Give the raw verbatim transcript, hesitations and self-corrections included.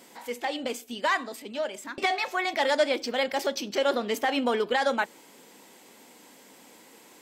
Se está investigando, señores, ¿ah? Y también fue el encargado de archivar el caso Chincheros, donde estaba involucrado Mar